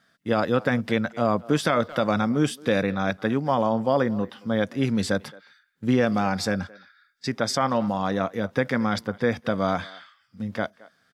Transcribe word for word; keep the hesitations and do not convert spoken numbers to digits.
ja jotenkin pysäyttävänä mysteerinä, että Jumala on valinnut meidät ihmiset viemään sen, sitä sanomaa ja, ja tekemään sitä tehtävää, minkä